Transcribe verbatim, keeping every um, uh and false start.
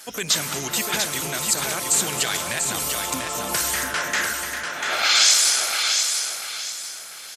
ก็เป็นแชมพูที่แพทย์ผิวหนังสหรัฐส่วนใหญ่แนะนำ